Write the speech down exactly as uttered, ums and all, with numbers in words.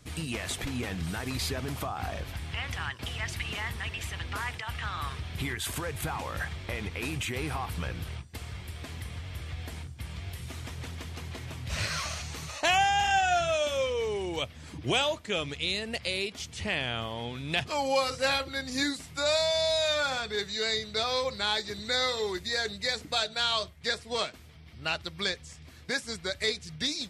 E S P N ninety-seven point five. And on E S P N ninety-seven point five dot com. Here's Fred Faour and A J Hoffman. Oh! Welcome in H-Town. What's happening, Houston? If you ain't know, now you know. If you hadn't guessed by now, guess what? Not the Blitz. This is the H D